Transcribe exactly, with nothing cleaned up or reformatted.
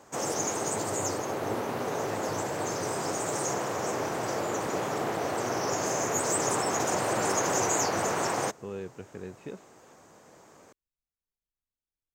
De preferencias.